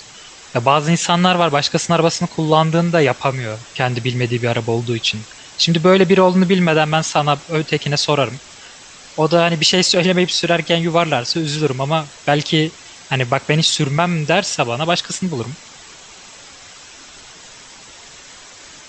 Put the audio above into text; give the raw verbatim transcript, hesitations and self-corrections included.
Ya bazı insanlar var başkasının arabasını kullandığında yapamıyor. Kendi bilmediği bir araba olduğu için. Şimdi böyle biri olduğunu bilmeden ben sana ötekine sorarım. O da hani bir şey söylemeyip sürerken yuvarlarsa üzülürüm ama belki hani bak ben hiç sürmem derse bana başkasını bulurum.